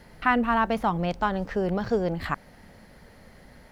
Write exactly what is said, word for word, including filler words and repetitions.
ทานพาราไปสองเม็ดตอนกลางคืนเมื่อคืนค่ะ